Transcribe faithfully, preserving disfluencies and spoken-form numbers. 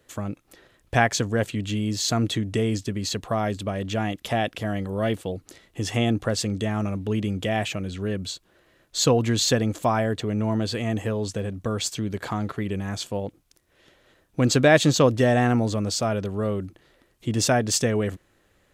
front. Packs of refugees, some too dazed to be surprised by a giant cat carrying a rifle, his hand pressing down on a bleeding gash on his ribs. Soldiers setting fire to enormous anthills that had burst through the concrete and asphalt. When Sebastian saw dead animals on the side of the road, he decided to stay away from